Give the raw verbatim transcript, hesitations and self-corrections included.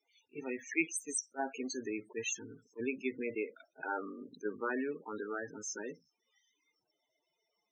If I fix this back into the equation, will it give me the um, the value on the right hand side?